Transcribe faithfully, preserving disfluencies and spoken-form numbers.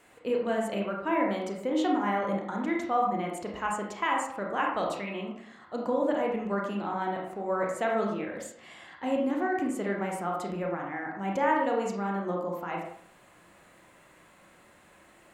It was a requirement to finish a mile in under twelve minutes to pass a test for black belt training, a goal that I'd been working on for several years. I had never considered myself to be a runner. My dad had always run in local five